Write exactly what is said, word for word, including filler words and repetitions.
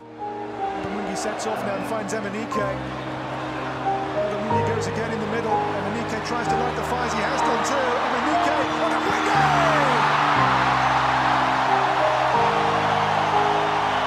Mungi sets off now and finds Emenike. Mungi goes again in the middle. Emenike tries to light the fires. He has done too. Emenike on a winger!